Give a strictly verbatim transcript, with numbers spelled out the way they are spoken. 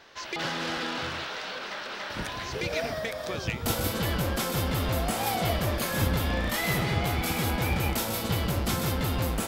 Speaking of big pussy.